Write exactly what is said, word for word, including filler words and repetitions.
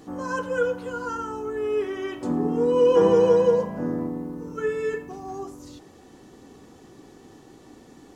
that will carry two.